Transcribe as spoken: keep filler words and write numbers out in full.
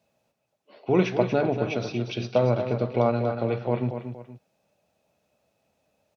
Kvůli špatnému počasí přistál raketoplán na Kalifornii.